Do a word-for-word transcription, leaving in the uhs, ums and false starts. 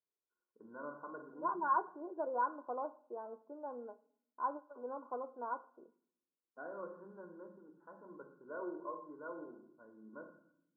انما محمد لا ما هنيدي. عادش يقدر يا عم، خلاص يعني السنة. عادل إمام خلاص ما عادش. ايوه سنا ماشي مش حاكم، بس لو قصدي لو هيمثل